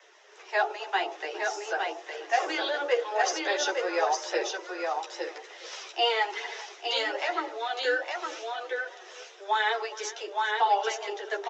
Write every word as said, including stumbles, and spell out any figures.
Help me make these. Help me make these. That'll be a little bit more special for y'all too. Special for y'all too. And and do you ever wonder? Do you ever wonder why we just keep why falling we just into the